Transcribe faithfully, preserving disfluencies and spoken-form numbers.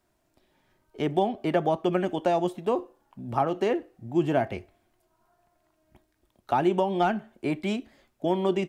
এবং এটা বর্তমানে কোথায় অবস্থিত? ভারতের গুজরাটে। কালীবঙ্গান এটি কোন নদীর